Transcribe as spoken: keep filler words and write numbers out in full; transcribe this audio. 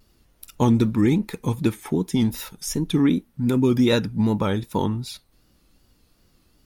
On the brink of the fourteenth century, nobody had mobile phones.